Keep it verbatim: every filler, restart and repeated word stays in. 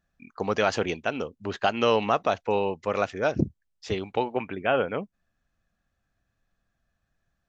¿cómo te vas orientando? Buscando mapas po- por la ciudad. Sí, un poco complicado, ¿no?